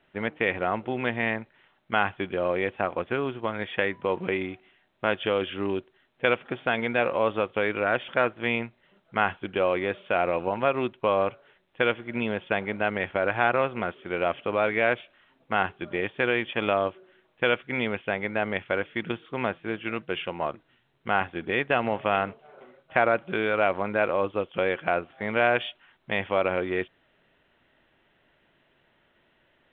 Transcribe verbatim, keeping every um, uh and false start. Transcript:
تیم تهران بومهن، محدوده های تقاطع اتوبان شهید بابایی و جاجرود، ترافیک سنگین در آزادراه رشت قزوین، محدوده های سراوان و رودبار، ترافیک نیمه سنگین در محور هراز مسیر رفت و برگشت، محدوده سرای چلاف، ترافیک نیمه سنگین در محور فیروزکوه مسیر جنوب به شمال، محدوده دماوند، تردد روان در آزادراه قزوین رشت، محورهای